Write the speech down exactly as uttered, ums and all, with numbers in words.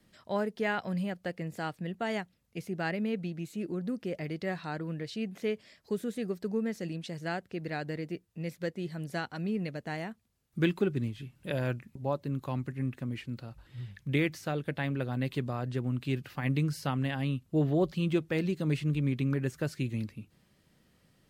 और क्या उन्हें अब तक इंसाफ मिल पाया? इसी बारे में बीबीसी उर्दू के एडिटर हारून रशीद से खुसूसी गुफ्तगू में सलीम शहजाद के बिरादर निस्बती हमजा अमीर ने बताया, बिल्कुल भी नहीं जी, बहुत इनकॉम्पिटेंट कमीशन था। डेढ़ साल का टाइम लगाने के बाद जब उनकी फाइंडिंग्स सामने आई, वो वो थी जो पहली कमीशन की मीटिंग में डिस्कस की गई थी।